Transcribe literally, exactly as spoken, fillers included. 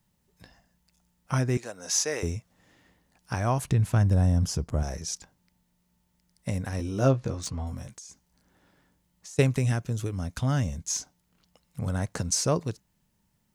are they going to say? I often find that I am surprised. And I love those moments. Same thing happens with my clients. When I consult with